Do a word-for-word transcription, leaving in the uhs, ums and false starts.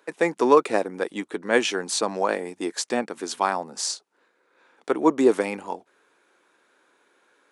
I think the look had him that you could measure in some way the extent of his vileness, but it would be a vain hope.